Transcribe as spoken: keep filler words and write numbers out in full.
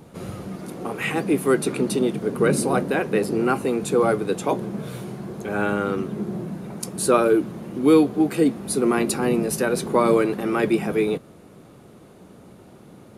I'm happy for it to continue to progress like that. There's nothing too over the top. Um, so we'll, we'll keep sort of maintaining the status quo and, and maybe having